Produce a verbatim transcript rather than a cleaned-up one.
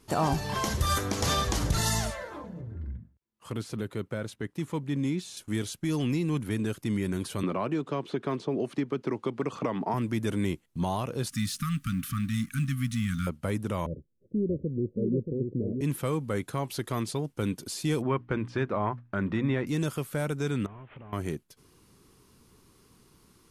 Christelike perspektief op die nuus weerspieël nie noodwendig die menings van Radio Kaapse Kansel of die betrokke programaanbieder nie, maar is die standpunt van die individuele bydraer. Info by kaapsekansel punt co punt za indien jy enige verdere navrae het.